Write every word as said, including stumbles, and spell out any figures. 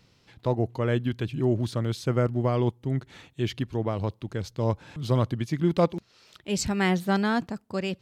tagokkal együtt egy jó húszan összeverbuválódtunk, és kipróbálhattuk ezt a zanati bicikliutat. És ha más zanat, akkor épp